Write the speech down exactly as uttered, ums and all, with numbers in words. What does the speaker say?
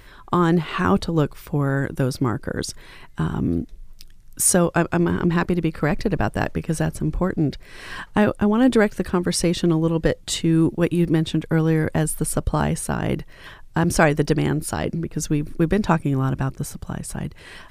on how to look for those markers. Um, so I, I'm, I'm happy to be corrected about that because that's important. I, I want to direct the conversation a little bit to what you mentioned earlier as the supply side. I'm sorry, the demand side, because we've we've been talking a lot about the supply side.